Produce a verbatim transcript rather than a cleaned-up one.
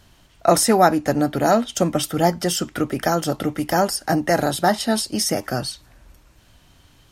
El seu hàbitat natural són pasturatges subtropicals o tropicals en terres baixes i seques.